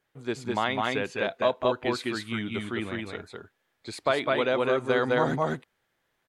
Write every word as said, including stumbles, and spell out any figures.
this, this mindset, mindset that, that Upwork, Upwork is for you, the freelancer. freelancer. Despite, Despite whatever, whatever their market